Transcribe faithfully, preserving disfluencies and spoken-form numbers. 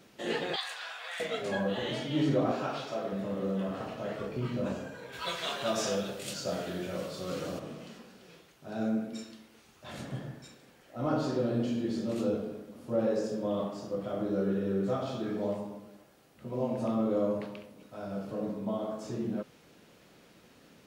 It's usually got a hashtag in front of them, a hashtag for Pico. That's a statue joke, sorry about that. Um, I'm actually going to introduce another phrase to Mark's vocabulary here. It's actually one from a long time ago, uh, from Mark T.